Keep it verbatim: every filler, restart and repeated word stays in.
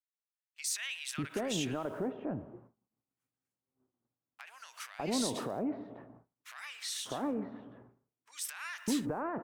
He's saying he's not he's a saying Christian. He's not a Christian. I don't know Christ. I don't know Christ. Christ? Christ. Who's that? Who's that?